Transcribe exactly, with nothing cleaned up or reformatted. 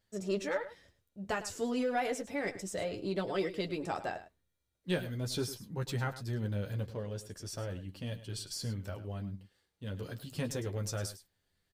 as a teacher, that's fully your right as a parent to say you don't want your kid being taught that. Yeah, I mean, that's just what you have to do in a in a pluralistic society. You can't just assume that one, you know, you can't take a one size